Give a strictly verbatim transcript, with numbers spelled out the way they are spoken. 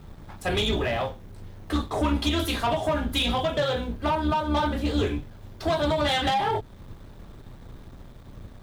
ฉันไม่อยู่แล้วคือคุณคิดดูสิครับว่าคนจีนเขาก็เดินล่อนล่อนล่อนไปที่อื่นทั่วทั้งโรงแรมแล้ว